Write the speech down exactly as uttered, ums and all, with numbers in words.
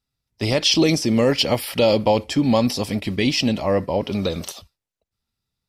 The hatchlings emerge after about two months of incubation and are about in length.